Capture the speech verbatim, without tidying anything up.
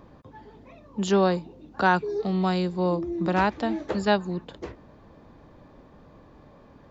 джой как у моего брата зовут